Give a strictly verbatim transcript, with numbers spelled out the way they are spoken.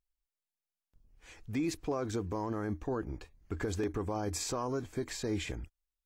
These plugs of bone are important because they provide solid fixation.